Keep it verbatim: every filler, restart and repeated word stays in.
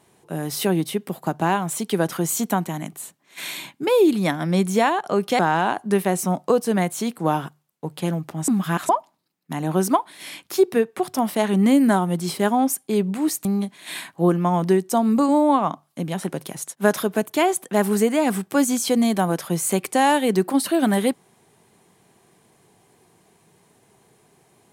euh, sur YouTube, pourquoi pas, ainsi que votre site internet. Mais il y a un média auquel pas de façon automatique, voire auquel on pense rarement, malheureusement, qui peut pourtant faire une énorme différence et boosting, roulement de tambour, eh bien c'est le podcast. Votre podcast va vous aider à vous positionner dans votre secteur et de construire une réputation